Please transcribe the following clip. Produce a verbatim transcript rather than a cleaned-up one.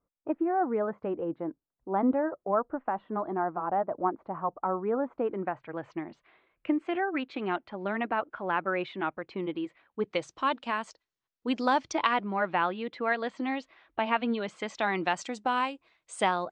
If you're a real estate agent, lender, or professional in Arvada that wants to help our real estate investor listeners, consider reaching out to learn about collaboration opportunities with this podcast. We'd love to add more value to our listeners by having you assist our investors buy, sell,